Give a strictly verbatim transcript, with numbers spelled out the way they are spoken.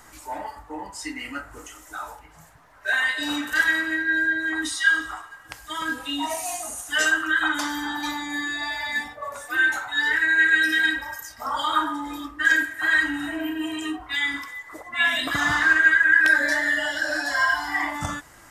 कौन कौन सी नेमत को झुटलाओगे?